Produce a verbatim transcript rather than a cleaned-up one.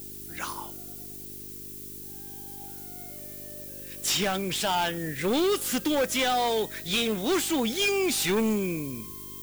扰。江山如此多娇，引无数英雄